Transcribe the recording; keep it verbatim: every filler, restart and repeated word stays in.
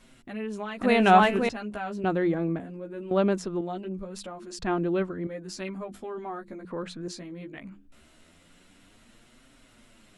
and it is likely enough likely that ten thousand other young men within the limits of the London Post Office town delivery made the same hopeful remark in the course of the same evening.